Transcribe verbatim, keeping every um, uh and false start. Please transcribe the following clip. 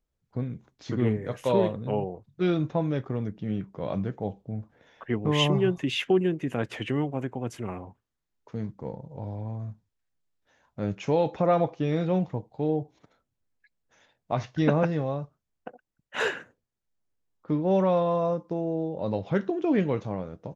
그건 지금 그게 술, 약간 어, 모든 판매 그런 느낌이니까 안 될 것 같고. 그게 뭐 십 년 아, 뒤, 십오 년 뒤 다 재조명 받을 것 같진 않아. 그러니까 아, 아니, 주워 팔아먹기는 좀 그렇고 아쉽긴 하지만 그거라 또 아, 나 활동적인 걸 잘 안 했다.